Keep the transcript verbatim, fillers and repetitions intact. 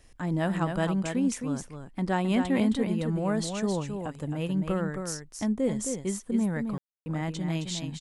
I know I how know budding, how budding trees, trees look, and I and enter I into, into the amorous joy, joy of the mating birds, birds, and this, and this is the miracle of imagination.